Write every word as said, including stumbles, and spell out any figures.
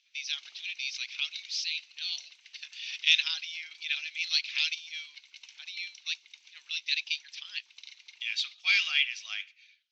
these opportunities, like how do you say no, and how do you, you know what I mean? Like how do you, how do you like, you know, really dedicate your time? Yeah, so Quiet Light is like